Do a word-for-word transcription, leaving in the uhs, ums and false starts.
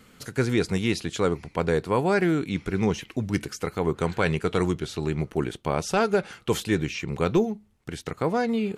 Как известно, если человек попадает в аварию и приносит убыток страховой компании, которая выписала ему полис по ОСАГО, то в следующем году при страховании